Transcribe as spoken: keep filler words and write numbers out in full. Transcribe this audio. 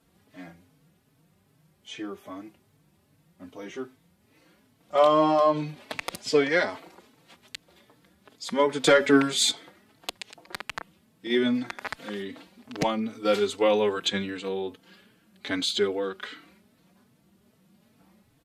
and sheer fun and pleasure. Um, so yeah, smoke detectors, even a one that is well over ten years old, can still work.